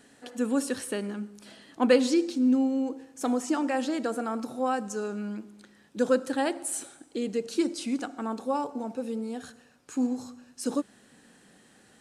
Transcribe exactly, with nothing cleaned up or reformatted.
de Vaux-sur-Seine. En Belgique, nous sommes aussi engagés dans un endroit de, de retraite et de quiétude, un endroit où on peut venir pour se reposer.